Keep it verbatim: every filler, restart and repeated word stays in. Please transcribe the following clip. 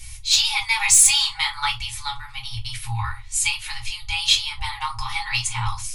She had never seen men like these lumbermen eat before, save for the few days she had been at Uncle Henry's house.